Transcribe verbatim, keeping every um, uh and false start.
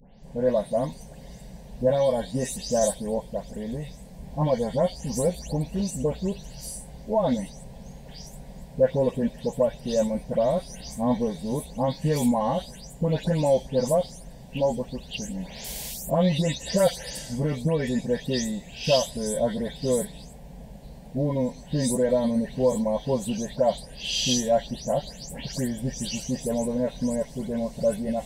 Relaxam. Era ora zece seara pe opt aprilie. Am aderat și văd cum sunt bătuți oameni. De acolo pentru copaci am intrat, am văzut, am filmat, până când m-au observat, m-au bătut și mine. Am identificat vreo doi dintre cei șase agresori. Unul singur era în uniformă, a fost judecat și achitat. Și zice justiția moldovenească, noi a putut demonstra vina.